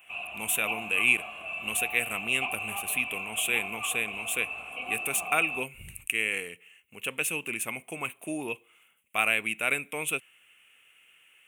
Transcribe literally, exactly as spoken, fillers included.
no sé a dónde ir, no sé qué herramientas necesito, no sé, no sé, no sé. Y esto es algo que muchas veces utilizamos como escudo para evitar entonces